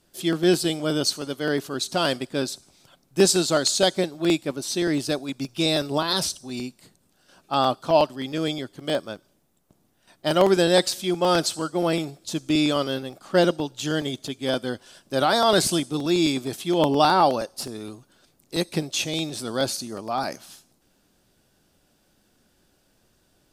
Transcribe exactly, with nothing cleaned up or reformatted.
if you're visiting with us for the very first time, because this is our second week of a series that we began last week uh, called Renewing Your Commitment. And over the next few months, we're going to be on an incredible journey together that I honestly believe, if you allow it to, it can change the rest of your life.